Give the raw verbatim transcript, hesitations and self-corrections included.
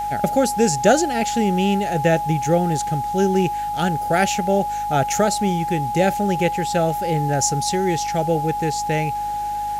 Of course, this doesn't actually mean that the drone is completely uncrashable. Uh, trust me, you can definitely get yourself in uh, some serious trouble with this thing.